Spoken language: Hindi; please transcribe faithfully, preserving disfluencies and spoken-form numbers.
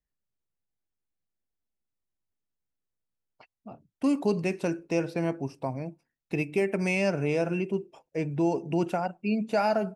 तू ही खुद देख, चल तेरे से मैं पूछता हूँ। क्रिकेट में रेयरली तू एक दो दो चार तीन चार